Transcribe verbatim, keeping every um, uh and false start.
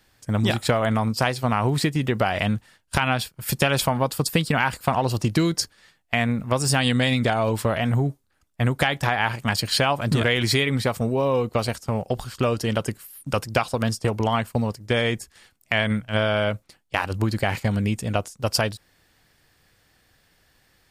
En dan, moest ja. ik zo, en dan zei ze van, nou, hoe zit hij erbij? En ga nou eens, vertel eens van, wat, wat vind je nou eigenlijk van alles wat hij doet? En wat is nou je mening daarover? En hoe, en hoe kijkt hij eigenlijk naar zichzelf? En toen ja. realiseerde ik mezelf van, wow, ik was echt opgesloten in dat ik, dat ik dacht dat mensen het heel belangrijk vonden wat ik deed. En uh, ja, dat boeit ik eigenlijk helemaal niet. En dat, dat zij